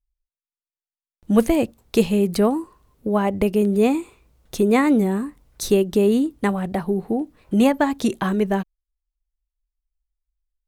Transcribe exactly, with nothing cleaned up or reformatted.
Muthee Kihinjo, Wandegenye, Kinyanya, Kiengei na Wandahuhu nĩ athaki a mĩthako